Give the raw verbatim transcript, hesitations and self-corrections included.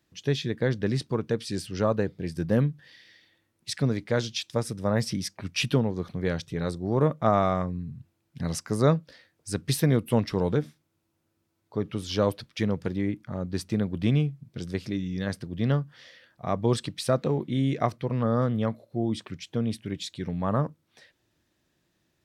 Щеш ли да кажеш дали според теб си заслужава да я преиздадем? Искам да ви кажа, че това са дванайсет изключително вдъхновяващи разговора, а разказа, записани от Цончо Родев, който за жалост е починал преди а, десет на години, през две хиляди и единайсета година, а, български писател и автор на няколко изключителни исторически романа.